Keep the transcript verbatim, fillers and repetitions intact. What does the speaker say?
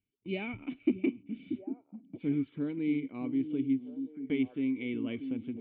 Yeah. So he's currently, obviously, he's facing a life sentence